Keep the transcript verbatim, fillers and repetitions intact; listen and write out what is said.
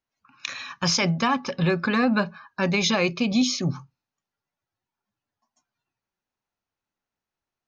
À cette date, le club a déjà été dissous.